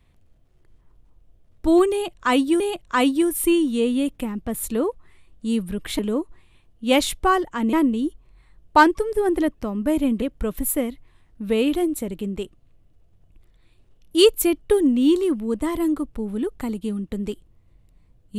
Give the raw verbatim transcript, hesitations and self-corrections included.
పూణే ఐయుసిఏఏ క్యాంపస్లో ఈ వృక్షలో యశ్పాల్ అనేదాన్ని పంతొమ్మిది వందల తొంభై రెండే ప్రొఫెసర్ వేయడం జరిగింది. ఈ చెట్టు నీలి ఊదారంగు పువ్వులు కలిగి ఉంటుంది.